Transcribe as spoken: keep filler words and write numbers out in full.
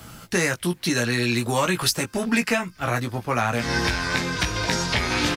E a tutti dalle Liguori, questa è Pubblica Radio Popolare.